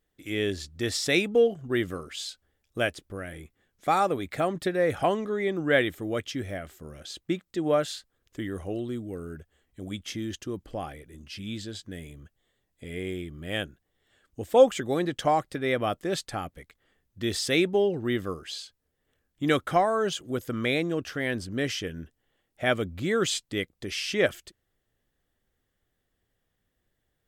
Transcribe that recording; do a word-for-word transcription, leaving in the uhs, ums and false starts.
is disable reverse. Let's pray. Father, we come today hungry and ready for what you have for us. Speak to us through your holy word, and we choose to apply it. In Jesus' name, amen. Well, folks, we're going to talk today about this topic, disable reverse. You know, cars with the manual transmission have a gear stick to shift.